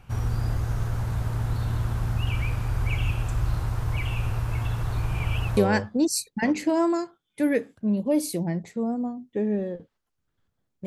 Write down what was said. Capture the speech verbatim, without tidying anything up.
喜欢你喜欢车吗？就是你会喜欢车吗？就是